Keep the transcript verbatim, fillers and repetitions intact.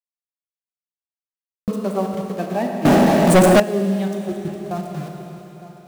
Сказал про фотографии, заставил меня улыбнуться.